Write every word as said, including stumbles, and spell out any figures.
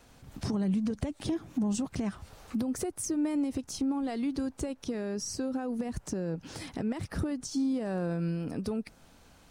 Pour la ludothèque, bonjour Claire. Donc cette semaine, effectivement, la ludothèque euh, sera ouverte euh, mercredi, euh, donc